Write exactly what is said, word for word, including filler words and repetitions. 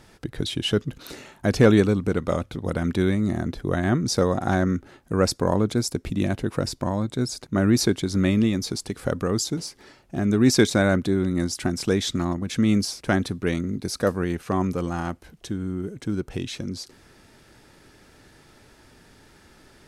because you shouldn't. I tell you a little bit about what I'm doing and who I am. So I'm a respirologist, a pediatric respirologist. My research is mainly in cystic fibrosis. And the research that I'm doing is translational, which means trying to bring discovery from the lab to, to the patients.